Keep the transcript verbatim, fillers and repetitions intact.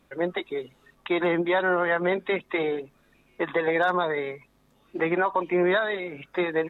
Realmente que, que les enviaron obviamente este el telegrama de, de no continuidad de, este, del